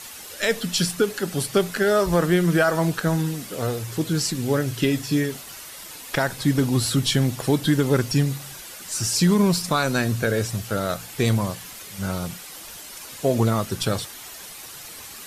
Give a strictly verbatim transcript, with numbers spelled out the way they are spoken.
ето, че стъпка по стъпка вървим, вярвам към каквото и да си говорим, Кейти, както и да го сучим, каквото и да въртим. Със сигурност това е най-интересната тема на по-голямата част